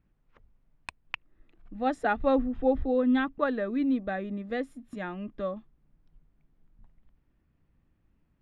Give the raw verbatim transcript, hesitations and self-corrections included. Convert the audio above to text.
Vɔsa ƒe ʋuƒoƒo nyakpɔ le Winneba Universitya ŋutɔ.